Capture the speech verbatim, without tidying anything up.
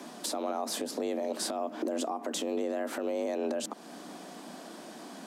someone else who's leaving. So there's opportunity there for me, and there's